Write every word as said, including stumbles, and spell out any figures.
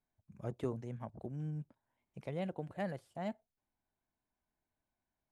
Ở trường thì em học cũng thì cảm giác nó cũng khá là sát.